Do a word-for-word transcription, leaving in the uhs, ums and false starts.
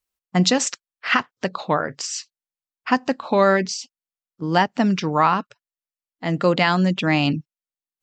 and just cut the cords. Cut the cords, let them drop and go down the drain.